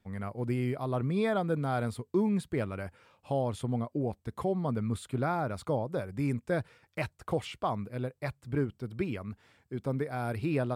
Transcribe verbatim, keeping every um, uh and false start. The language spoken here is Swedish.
Och det är ju alarmerande när en så ung spelare har så många återkommande muskulära skador. Det är inte ett korsband eller ett brutet ben, utan det är hela